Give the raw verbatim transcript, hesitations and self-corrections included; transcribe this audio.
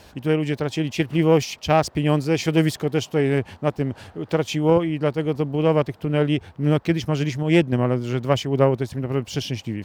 i tutaj ludzie tracili cierpliwość, czas, pieniądze, środowisko też tutaj na tym traciło i dlatego to budowa tych tuneli, no kiedyś marzyliśmy o jednym, ale że dwa się udało, to jesteśmy naprawdę przeszczęśliwi.